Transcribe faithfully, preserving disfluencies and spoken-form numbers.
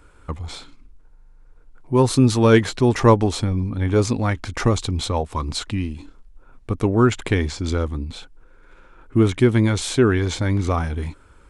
Wilson's leg still troubles him, and he doesn't like to trust himself on ski. But the worst case is Evans, who is giving us serious anxiety.